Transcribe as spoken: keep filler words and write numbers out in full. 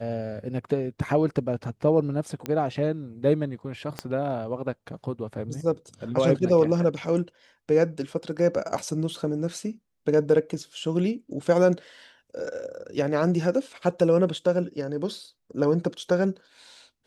آه انك ت- تحاول تبقى تطور من نفسك وكده، عشان دايما يكون الشخص ده واخدك قدوة، فاهمني؟ بالظبط، اللي هو عشان كده ابنك والله يعني. انا بحاول بجد الفتره الجايه ابقى احسن نسخه من نفسي، بجد اركز في شغلي وفعلا آه، يعني عندي هدف. حتى لو انا بشتغل، يعني بص، لو انت بتشتغل